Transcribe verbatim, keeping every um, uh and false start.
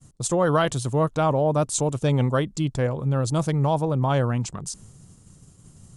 The story writers have worked out all that sort of thing in great detail, and there is nothing novel in my arrangements.